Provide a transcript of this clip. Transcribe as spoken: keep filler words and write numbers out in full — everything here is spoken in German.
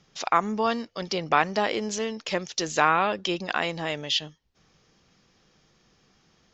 Auf Ambon und den Banda-Inseln kämpfte Saar gegen Einheimische.